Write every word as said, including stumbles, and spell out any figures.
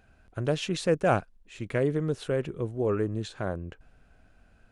And as she said that, she gave him a thread of wool in his hand.